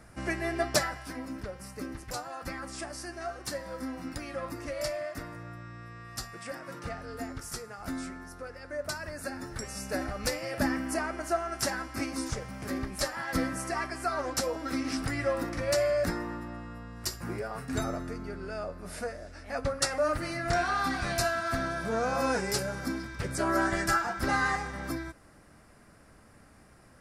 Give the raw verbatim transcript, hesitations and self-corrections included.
Been in the bathroom, bloodstains, bug outs, trash in the hotel room, we don't care. We're driving Cadillacs in our trees, but everybody's at Crystal, Maybach, diamonds on a timepiece, jet planes, islands, tigers on a gold leash, we don't care. We aren't caught up in your love affair, and we'll never be royal, royal. It's all running our blood.